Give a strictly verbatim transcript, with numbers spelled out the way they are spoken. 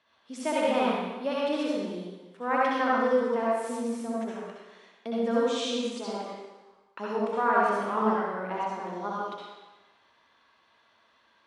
He said again, Yet give it me, for I cannot live without seeing Snowdrop, and though she is dead, I will prize and honor her as my beloved.